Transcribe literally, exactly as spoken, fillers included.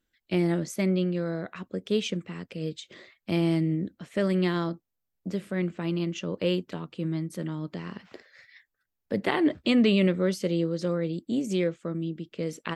and I was sending your application package and filling out different financial aid documents and all that. But then in the university, it was already easier for me because